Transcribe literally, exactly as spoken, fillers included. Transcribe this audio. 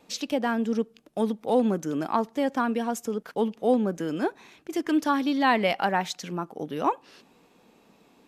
eşlik eden durup olup olmadığını, altta yatan bir hastalık olup olmadığını bir takım tahlillerle araştırmak oluyor.